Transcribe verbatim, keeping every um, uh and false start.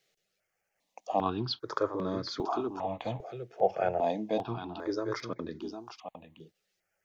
Allerdings betreffen nahezu alle Punkte auch eine Einbettung in die Gesamtstrategie.